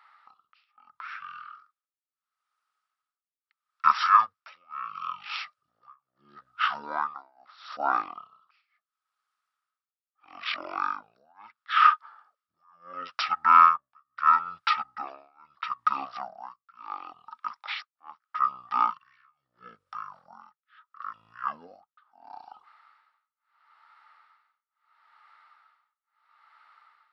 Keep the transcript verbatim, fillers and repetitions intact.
If you please, we will join our friends. As I am rich, we will today begin to dine together again, expecting that you will be rich in your turn.